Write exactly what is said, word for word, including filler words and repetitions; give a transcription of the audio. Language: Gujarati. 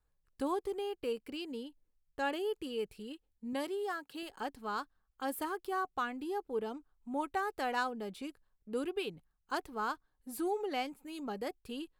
ધોધને ટેકરીની તળેટીએથી નરી આંખે અથવા અઝાગ્યાપાંડિયપુરમ મોટા તળાવ નજીક દૂરબીન અથવા ઝૂમ લેન્સની મદદથી